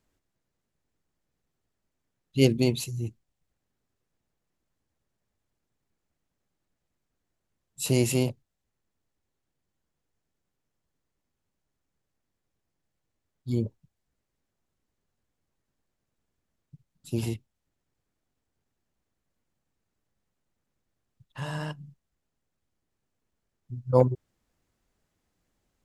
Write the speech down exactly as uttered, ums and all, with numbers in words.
Sí, el V I P, sí, sí. Sí, sí. Sí, sí, sí. Ah, no,